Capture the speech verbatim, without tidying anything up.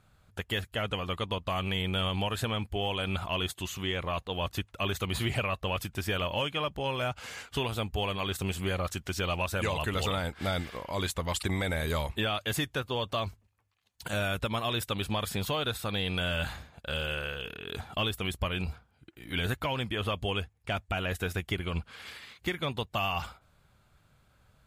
käytävältä katsotaan, niin Morsiamen puolen alistusvieraat ovat sitten, alistamisvieraat ovat sitten siellä oikealla puolella ja Sulhasen puolen alistamisvieraat sitten siellä vasemmalla joo, kyllä puolella. Joo, kyllä se näin, näin alistavasti menee, joo. Ja, ja sitten tuota, tämän alistamismarssin soidessa, niin ää, alistamisparin yleensä kauniimpi osapuoli käppäilee sitten kirkon, kirkon tota,